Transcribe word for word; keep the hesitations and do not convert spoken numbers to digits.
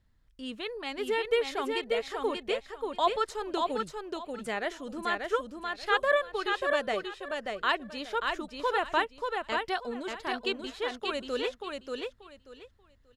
Event ম্যানেজারদের সঙ্গে দেখা করতে অপছন্দ করি, যারা শুধুমাত্র সাধারণ পরিষেবা দেয় আর যেসব সূক্ষ্ম ব্যাপার একটা অনুষ্ঠানকে বিশেষ করে তোলে।